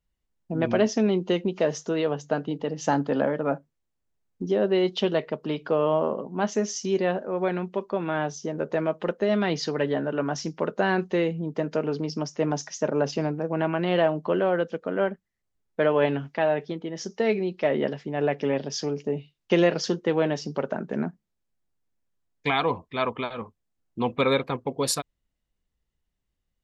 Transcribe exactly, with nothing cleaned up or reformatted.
Me Mm, parece una técnica de estudio bastante interesante, la verdad. Yo, de hecho, la que aplico más es ir, a- o bueno, un poco más yendo tema por tema y subrayando lo más importante. Intento los mismos temas que se relacionan de alguna manera, un color, otro color. Pero bueno, cada quien tiene su técnica y a la final la que le resulte, que le resulte bueno es importante, ¿no? claro, claro, claro. No perder tampoco esa